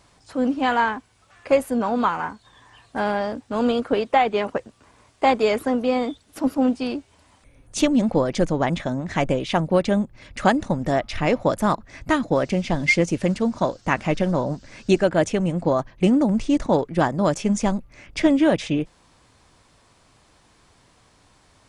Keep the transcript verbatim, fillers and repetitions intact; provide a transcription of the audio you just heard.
春天啦，开始农忙了，呃，农民可以带点回，带点身边充充饥。青明果制作完成还得上锅蒸，传统的柴火灶，大火蒸上十几分钟后打开蒸笼，一个个青明果玲珑剔透，软糯清香，趁热吃。